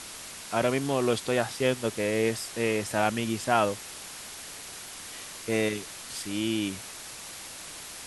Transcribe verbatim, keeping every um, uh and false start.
ahora mismo lo estoy haciendo, que es eh, salami guisado. Eh, sí,